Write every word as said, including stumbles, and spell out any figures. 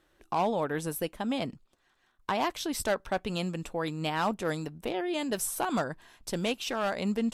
all orders as they come in. I actually start prepping inventory now during the very end of summer to make sure our inventory